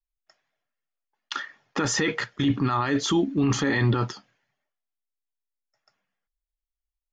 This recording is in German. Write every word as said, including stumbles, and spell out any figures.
Das Heck blieb nahezu unverändert.